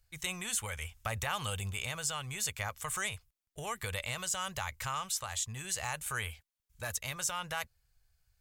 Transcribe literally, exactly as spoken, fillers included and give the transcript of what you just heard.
Everything newsworthy by downloading the Amazon Music app for free or go to amazon dot com slash news ad free. That's amazon dot com